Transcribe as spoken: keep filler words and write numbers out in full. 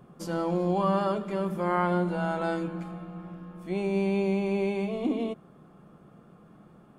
سواك فعدلك في